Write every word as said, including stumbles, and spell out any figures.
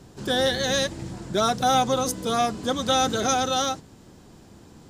ते दाता पुरस्ताद्यमुदा जहार